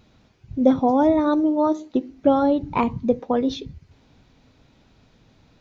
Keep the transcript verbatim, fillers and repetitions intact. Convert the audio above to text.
The whole army was deployed at the Polish